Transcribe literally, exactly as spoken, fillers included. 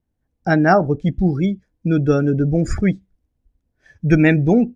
Un arbre qui pourrit ne donne de bons fruits. De même donc,